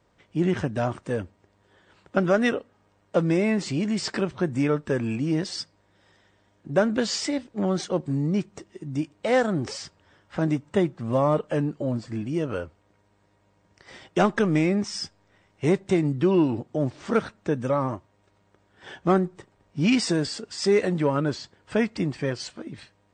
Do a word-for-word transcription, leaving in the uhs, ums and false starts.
hierdie gedagte. Want wanneer 'n mens hierdie skrifgedeelte lees, dan besef ons opnuut die erns van die tyd waarin ons lewe. Elke mens het ten doel om vrug te dra. Want Jesus sê in Johannes vyftien vers vyf,